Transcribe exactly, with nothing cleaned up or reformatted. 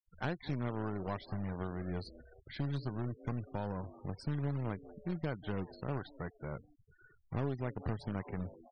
I actually never really watched any of her videos. She was just a really funny follow. Like, some of them, like, you got jokes. I respect that. I always like a person that can